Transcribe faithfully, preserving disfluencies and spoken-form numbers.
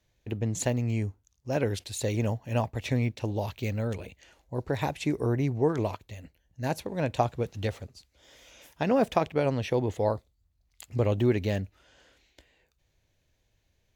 Could have been sending you letters to say, you know, an opportunity to lock in early, or perhaps you already were locked in. And that's what we're going to talk about, the difference. I know I've talked about it on the show before, but I'll do it again.